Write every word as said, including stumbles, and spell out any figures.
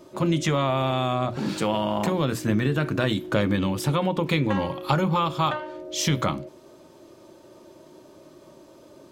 こんにちは。こんにちは。今日はですね、めでたくだいいっかいめの坂本健吾のアルファ波週間